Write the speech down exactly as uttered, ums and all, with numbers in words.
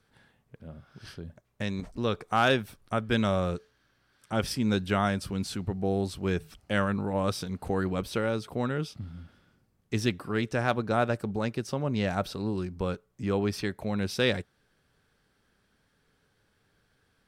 Yeah, we'll see. And look, I've I've been a I've seen the Giants win Super Bowls with Aaron Ross and Corey Webster as corners. Mm-hmm. Is it great to have a guy that could blanket someone? Yeah, absolutely. But you always hear corners say, I